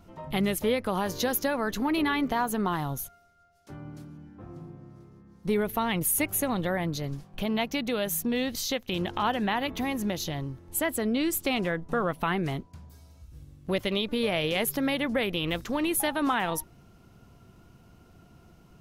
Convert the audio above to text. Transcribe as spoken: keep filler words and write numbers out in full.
And this vehicle has just over twenty-nine thousand miles. The refined six-cylinder engine, connected to a smooth shifting automatic transmission, sets a new standard for refinement. With an E P A estimated rating of twenty-seven miles